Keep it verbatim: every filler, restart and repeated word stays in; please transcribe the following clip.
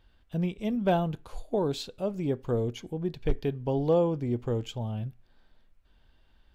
And the inbound course of the approach will be depicted below the approach line.